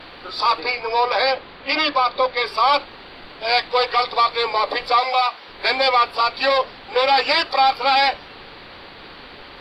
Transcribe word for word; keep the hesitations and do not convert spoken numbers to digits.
साथी इन्वॉल्व है। इन्हीं बातों के साथ ए, कोई गलत बातें माफी चाहूंगा। धन्यवाद साथियों, मेरा यही प्रार्थना है